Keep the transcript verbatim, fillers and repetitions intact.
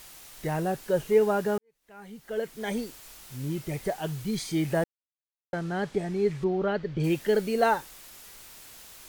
त्याला कसे वागावे काही कळत नाही. मी त्याच्या अगदी शेजारी त्याने जोरात ढेकर दिला.